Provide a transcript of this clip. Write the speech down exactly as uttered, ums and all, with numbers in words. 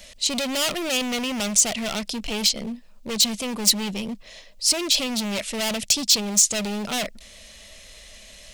She did not remain many months at her occupation, which I think was weaving, soon changing it for that of teaching and studying art.